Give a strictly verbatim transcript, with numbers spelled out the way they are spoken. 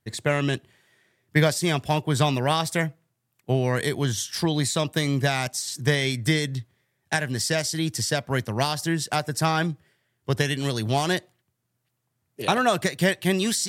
experiment because C M Punk was on the roster, or it was truly something that they did out of necessity to separate the rosters at the time, but they didn't really want it. Yeah. I don't know. Can, can, can you see